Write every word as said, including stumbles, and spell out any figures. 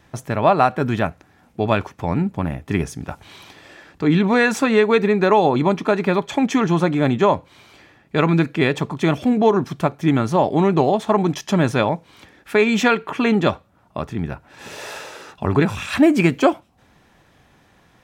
카스테라와 라떼 두 잔 모바일 쿠폰 보내드리겠습니다. 또 일부에서 예고해드린 대로 이번 주까지 계속 청취율 조사 기간이죠. 여러분들께 적극적인 홍보를 부탁드리면서 오늘도 서른 분 추첨해서요. 페이셜 클렌저 드립니다. 얼굴이 환해지겠죠?